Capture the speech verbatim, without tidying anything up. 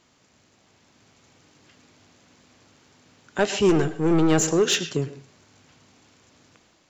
афина вы меня слышите